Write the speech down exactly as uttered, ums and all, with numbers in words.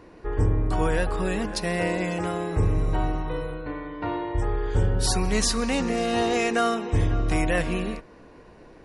खोया खोया चैना सुने सुने नैना तेरा ही